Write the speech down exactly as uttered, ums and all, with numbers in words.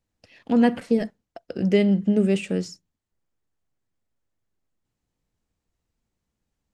On a appris euh, de de nouvelles choses.